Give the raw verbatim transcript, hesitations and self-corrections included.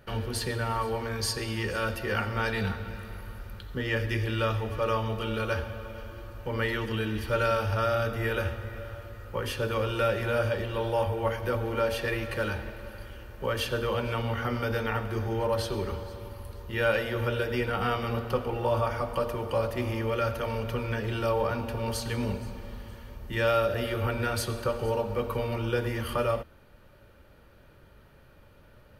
أنفسنا ومن سيئات أعمالنا من يهده الله فلا مضل له ومن يضلل فلا هادي له وأشهد أن لا إله إلا الله وحده لا شريك له وأشهد أن محمدًا عبده ورسوله يا أيها الذين آمنوا اتقوا الله حق تقاته ولا تموتن إلا وأنتم مسلمون يا أيها الناس اتقوا ربكم الذي خلق